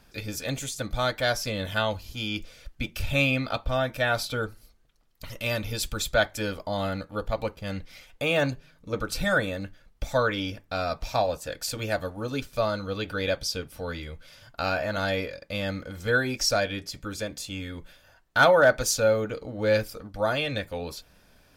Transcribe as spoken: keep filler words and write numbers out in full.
his interest in podcasting and how he became a podcaster, and his perspective on Republican and Libertarian Party uh, politics. So we have a really fun, really great episode for you. Uh, and I am very excited to present to you our episode with Brian Nichols.